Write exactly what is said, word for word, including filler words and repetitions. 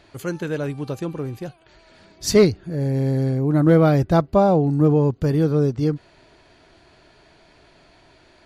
al frente de la Diputación Provincial. Sí, eh, una nueva etapa, un nuevo periodo de tiempo